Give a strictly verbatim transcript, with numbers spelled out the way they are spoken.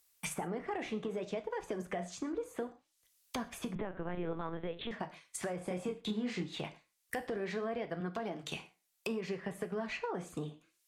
«Самые хорошенькие зайчата во всем сказочном лесу». Так всегда говорила мама-зайчиха своей соседке Ежихе, которая жила рядом на полянке. Ежиха соглашалась с ней,